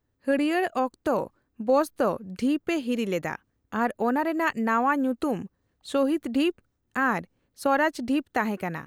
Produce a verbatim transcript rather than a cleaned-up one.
ᱦᱟᱹᱲᱭᱟᱹᱭ ᱚᱠᱛᱚ ᱵᱚᱥ ᱫᱚ ᱰᱷᱤᱯ ᱮ ᱦᱤᱨᱤ ᱞᱮᱫᱟ ᱟᱨ ᱚᱱᱟ ᱨᱮᱱᱟᱜ ᱱᱟᱣᱟ ᱧᱩᱛᱩᱢ ᱥᱚᱦᱤᱫᱽ ᱰᱷᱤᱯ ᱟᱨ ᱥᱣᱟᱨᱟᱡᱽ ᱰᱷᱤᱯ ᱛᱟᱦᱮᱸ ᱠᱟᱱᱟ ᱾